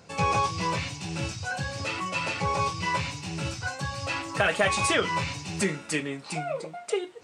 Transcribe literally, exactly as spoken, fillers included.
Kind of catchy tune.